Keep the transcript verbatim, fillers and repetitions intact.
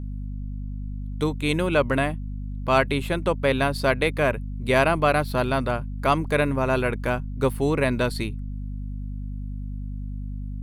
ਤੂੰ ਕੀਹਨੂੰ ਲੱਭਣੈ? ਪਾਰਟੀਸ਼ਨ ਤੋਂ ਪਹਿਲਾਂ ਸਾਡੇ ਘਰ ਗਿਆਰਾਂ ਬਾਰਾਂ ਸਾਲਾਂ ਦਾ ਕੰਮ ਕਰਨ ਵਾਲਾ ਲੜਕਾ ਗ਼ਫੂਰ ਰਹਿੰਦਾ ਸੀ.